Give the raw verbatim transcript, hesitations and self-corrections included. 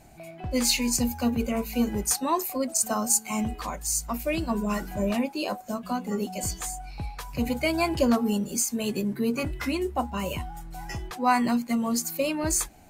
The streets of Cavite are filled with small food stalls and carts, offering a wide variety of local delicacies. Caviteñan Kilawin is made in grated green papaya, one of the most famous